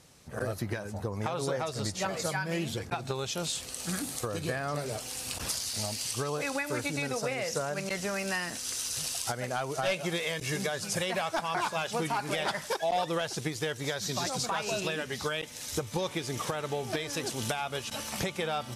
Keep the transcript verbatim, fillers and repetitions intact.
Or if you got it going the how's other way, how's it's going to be it's amazing. Not delicious? Mm-hmm. Throw it down. Um, grill it. Wait, when would you do the whiz when you're doing that? I mean, I, I, thank you to Andrew, guys. Today dot com slash food. You can get all the recipes there. If you guys can just discuss this later, it'd be great. The book is incredible. Basics with Babish. Pick it up.